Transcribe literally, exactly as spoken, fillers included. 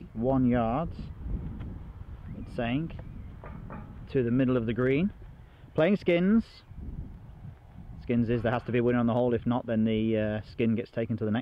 one yard, it's saying, to the middle of the green. Playing skins. Skins is there has to be a winner on the hole, if not then the uh, skin gets taken to the next